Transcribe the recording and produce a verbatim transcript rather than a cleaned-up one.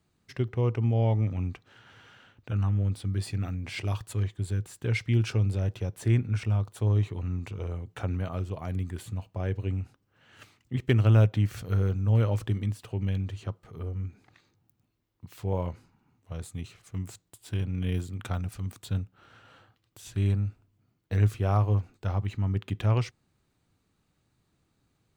gefrühstückt heute Morgen und dann haben wir uns ein bisschen an Schlagzeug gesetzt. Der spielt schon seit Jahrzehnten Schlagzeug und äh, kann mir also einiges noch beibringen. Ich bin relativ äh, neu auf dem Instrument. Ich habe ähm, vor, weiß nicht, fünfzehn, nee, sind keine fünfzehn, zehn, elf Jahre, da habe ich mal mit Gitarre